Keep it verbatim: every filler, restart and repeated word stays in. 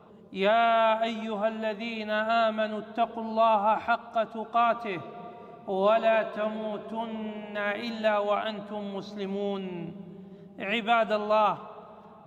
يا أيها الذين آمنوا اتقوا الله حق تقاته ولا تموتن إلا وأنتم مسلمون. عباد الله،